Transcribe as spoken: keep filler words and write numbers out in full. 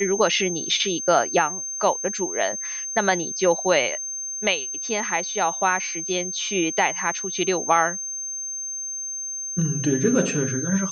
如果是你是一个养狗的主人，那么你就会每天还需要花时间去带它出去遛弯儿。嗯，对，这个确实，但是